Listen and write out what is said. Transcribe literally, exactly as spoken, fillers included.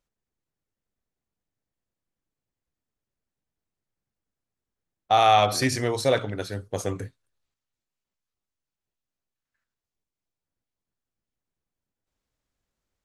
Ah, sí, sí me gusta la combinación, bastante.